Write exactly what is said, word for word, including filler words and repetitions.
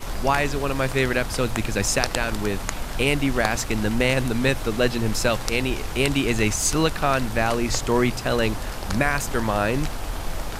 Why is it one of my favorite episodes? Because I sat down with Andy Raskin, the man, the myth, the legend himself. Andy, Andy is a Silicon Valley storytelling mastermind.